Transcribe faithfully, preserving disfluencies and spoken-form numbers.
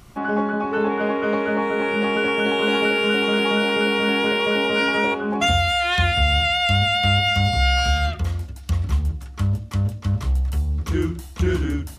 Do, do, do.